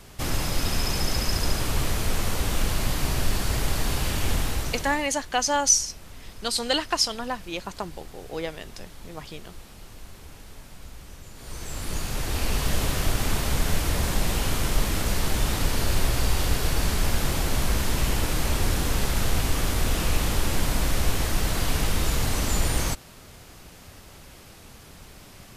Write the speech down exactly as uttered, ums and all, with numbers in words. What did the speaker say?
Estás en esas casas, no son de las casonas las viejas tampoco, obviamente, me imagino.